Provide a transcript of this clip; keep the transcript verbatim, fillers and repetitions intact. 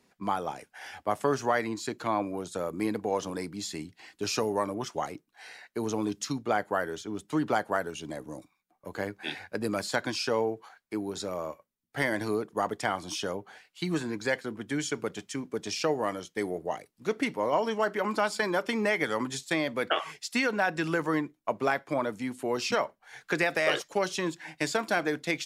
my life. My first writing sitcom was uh, Me and the Boys on A B C. The showrunner was white. It was only two black writers. It was three black writers in that room, okay? And then my second show, it was uh, Parenthood, Robert Townsend's show. He was an executive producer, but the two, but the showrunners, they were white. Good people. All these white people. I'm not saying nothing negative. I'm just saying, but still not delivering a black point of view for a show. Because they have to ask questions, and sometimes they would take